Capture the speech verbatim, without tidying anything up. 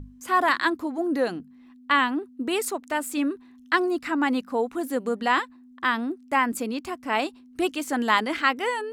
सारआ आंखौ बुंदों आं बे सप्तासिम आंनि खामानिखौ फोजोबोब्ला आं दानसेनि थाखाय भेकेसन लानो हागोन।